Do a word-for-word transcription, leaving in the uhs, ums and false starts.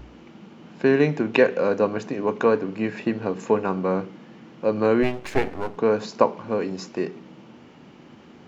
failing to get a domestic worker to give him her phone number a marine trade worker stalked her instead